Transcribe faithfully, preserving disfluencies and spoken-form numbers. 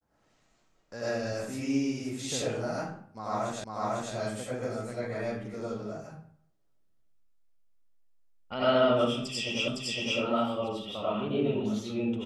آه في في الشرنقة، معرفش معرفش أنا مش فاكر أنا قلت لك عليها قبل كده ولا لأ. انا ما شفتش ما شفتش الشغلانه خالص بصراحه. مين الممثلين دول؟